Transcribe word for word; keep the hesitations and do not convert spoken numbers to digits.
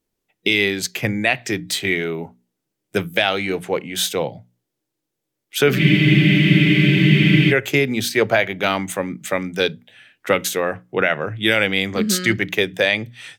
is connected to the value of what you stole. So if you're a kid and you steal a pack of gum from, from the drugstore, whatever, you know what I mean? Like mm-hmm. stupid kid thing.